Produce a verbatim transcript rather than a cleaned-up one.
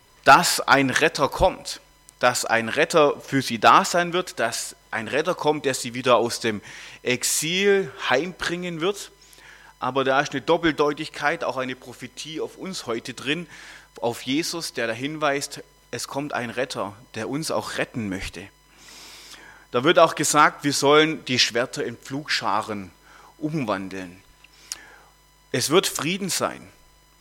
dass ein Retter kommt, dass ein Retter für sie da sein wird, dass ein Retter kommt, der sie wieder aus dem Exil heimbringen wird. Aber da ist eine Doppeldeutigkeit, auch eine Prophetie auf uns heute drin, auf Jesus, der da hinweist, es kommt ein Retter, der uns auch retten möchte. Da wird auch gesagt, wir sollen die Schwerter in Pflugscharen umwandeln. Es wird Frieden sein.